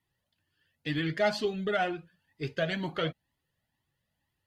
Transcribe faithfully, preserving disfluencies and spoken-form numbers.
En el caso umbral estaremos calculando